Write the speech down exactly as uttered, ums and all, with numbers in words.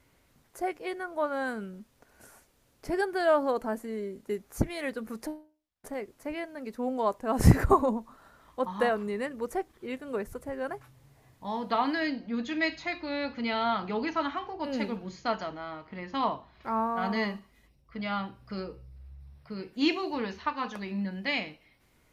책 읽는 거는 최근 들어서 다시 이제 취미를 좀 붙여 책, 책 읽는 게 좋은 것 같아가지고 어때 아, 언니는? 뭐 책 읽은 거 있어 최근에? 어, 나는 요즘에 책을 그냥 여기서는 한국어 책을 응. 못 사잖아. 그래서 아, 나는 그냥 그, 그 이북을 사가지고 읽는데